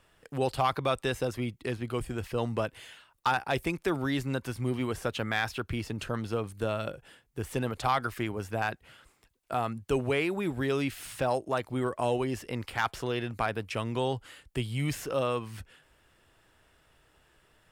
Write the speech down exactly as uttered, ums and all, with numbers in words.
we'll talk about this as we as we go through the film, but I, I think the reason that this movie was such a masterpiece in terms of the the cinematography was that um, the way we really felt like we were always encapsulated by the jungle, the use of